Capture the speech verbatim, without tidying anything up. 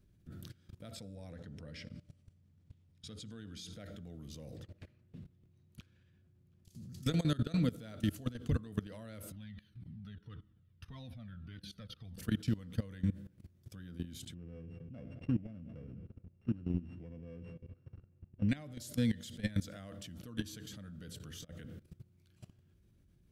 That's a lot of compression. So that's a very respectable result. Then when they're done with that, before they put it over the R F link, they put twelve hundred bits. That's called three two encoding. Three of these, two of those. No, two one encoding. Two of these, one of those. And now this thing expands out to thirty-six hundred bits per second.